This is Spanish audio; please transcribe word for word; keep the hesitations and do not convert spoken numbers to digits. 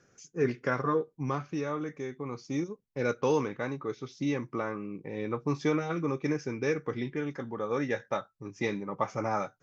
El carro más fiable que he conocido era todo mecánico, eso sí, en plan, eh, no funciona algo, no quiere encender, pues limpia el carburador y ya está, enciende, no pasa nada.